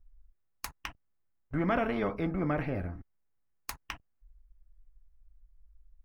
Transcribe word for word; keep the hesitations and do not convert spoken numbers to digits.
Dwe mar ariyo en dwe mar hera.